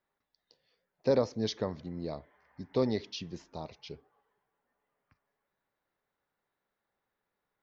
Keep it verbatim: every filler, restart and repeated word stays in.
"Teraz mieszkam w nim ja, i to niech ci wystarczy."